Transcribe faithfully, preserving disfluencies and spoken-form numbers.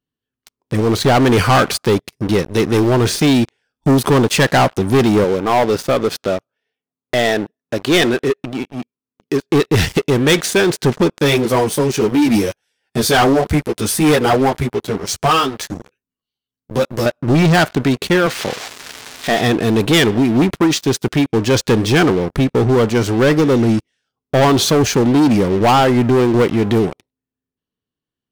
They want to see how many hearts they can get. They, they want to see who's going to check out the video and all this other stuff. And again, it, it, it, it, it makes sense to put things on social media and say, I want people to see it and I want people to respond to it. But but we have to be careful. And and again, we, we preach this to people just in general, people who are just regularly on social media. Why are you doing what you're doing?